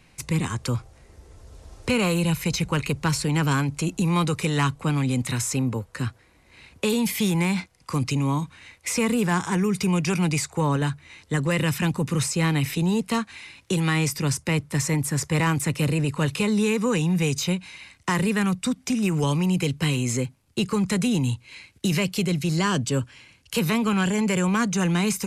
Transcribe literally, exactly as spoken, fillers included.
Disperato. Pereira fece qualche passo in avanti in modo che l'acqua non gli entrasse in bocca. E infine, continuò, si arriva all'ultimo giorno di scuola, la guerra franco-prussiana è finita, il maestro aspetta senza speranza che arrivi qualche allievo e invece arrivano tutti gli uomini del paese, i contadini, i vecchi del villaggio, che vengono a rendere omaggio al maestro